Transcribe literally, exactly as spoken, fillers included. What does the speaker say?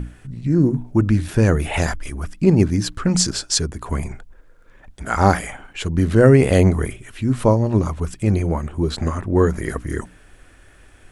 "You would be very happy with any of these princes," said the queen, "and I shall be very angry if you fall in love with anyone who is not worthy of you."